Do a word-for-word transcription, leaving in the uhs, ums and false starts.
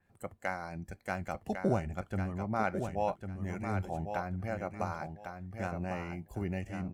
กับการจัดการกับผู้ป่วยนะครับจำนวนมากๆโดยเฉพาะในเรื่องของการแพร่ระบาดอย่างในโควิด สิบเก้า